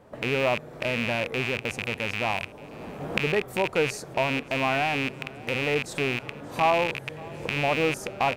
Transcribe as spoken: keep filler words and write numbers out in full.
Europe and uh, Asia Pacific as well. The big focus on M R M relates to how models are